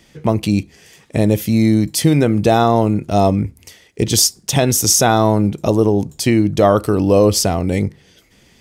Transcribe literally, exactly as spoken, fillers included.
monkey, and if you tune them down, um, it just tends to sound a little too dark or low sounding.